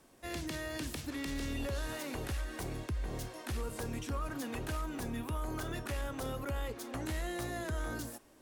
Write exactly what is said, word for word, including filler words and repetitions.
Не стреляй глазами черными, томными волнами прямо в рай. Не